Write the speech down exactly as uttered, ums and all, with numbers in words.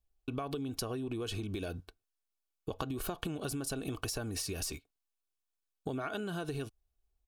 البعض من تغير وجه البلاد، وقد يفاقم أزمة الانقسام السياسي. ومع أن هذه